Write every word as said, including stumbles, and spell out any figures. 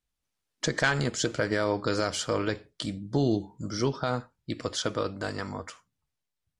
Czekanie przyprawiało go zawsze o lekki ból brzucha i potrzebę oddania moczu.